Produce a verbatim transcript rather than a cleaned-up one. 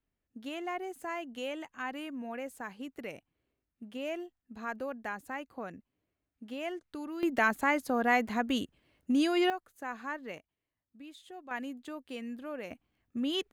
ᱜᱮᱞᱟᱨᱮ ᱥᱟᱭ ᱜᱮᱞ ᱟᱨᱮ ᱢᱚᱲᱮ ᱥᱟᱹᱦᱤᱛ ᱨᱮ ᱜᱮᱞ ᱵᱷᱟᱫᱚᱨᱼᱫᱟᱥᱟᱭ ᱠᱷᱚᱱ ᱜᱮᱞ ᱛᱩᱨᱩᱭ ᱫᱟᱥᱟᱭᱼᱥᱚᱦᱨᱟᱭ ᱫᱷᱟᱹᱵᱤᱡ ᱱᱤᱭᱩᱤᱭᱚᱨᱠ ᱥᱟᱦᱟᱨ ᱨᱮ ᱵᱤᱥᱥᱚ ᱵᱟᱱᱤᱡᱡᱚ ᱠᱮᱱᱫᱨᱚ ᱨᱮ ᱢᱤᱫ